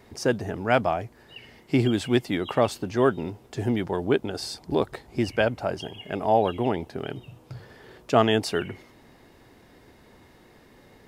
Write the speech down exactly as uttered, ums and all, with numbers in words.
and said to him, Rabbi, he who is with you across the Jordan, to whom you bore witness, look, he's baptizing, and all are going to him. John answered,